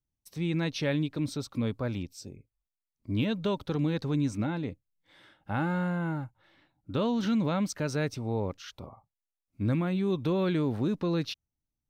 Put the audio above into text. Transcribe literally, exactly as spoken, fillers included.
начальником сыскной полиции. Нет, доктор, мы этого не знали. А, должен вам сказать вот что. На мою долю выпало